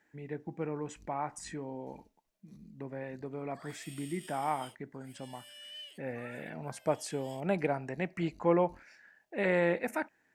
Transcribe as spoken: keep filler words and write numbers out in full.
mi recupero lo spazio dove, dove ho la possibilità, che poi insomma è uno spazio né grande né piccolo, e, e faccio